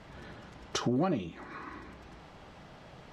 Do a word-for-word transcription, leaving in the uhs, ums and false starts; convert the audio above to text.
twenty.